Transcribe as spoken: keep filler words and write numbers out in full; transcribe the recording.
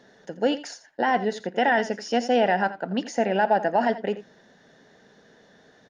võiks, läheb justkui teraliseks ja seejärel hakkab mikseri labade vahelt prit-